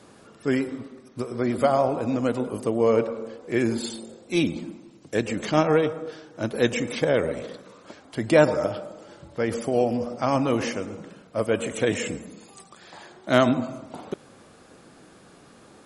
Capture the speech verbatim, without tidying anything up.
The, the, the vowel in the middle of the word is E, educare and educare. Together, they form our notion of education. Um,